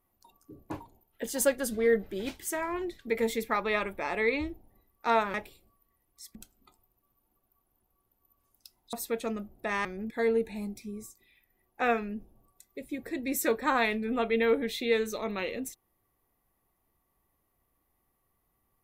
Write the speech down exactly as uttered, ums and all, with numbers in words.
It's just like this weird beep sound because she's probably out of battery. Um, switch on the back. Pearly panties. Um, if you could be so kind and let me know who she is on my Instagram.